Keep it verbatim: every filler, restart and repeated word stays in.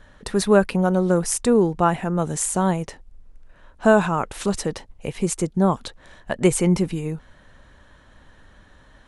was working on a low stool by her mother's side. Her heart fluttered, if his did not, at this interview.